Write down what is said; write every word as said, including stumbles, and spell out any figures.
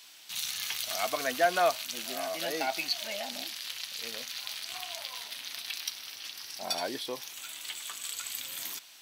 Habang nandyan, no? Medyo natin okay. Ang topping spray, ano? Ayun, oh. Ayos, oh.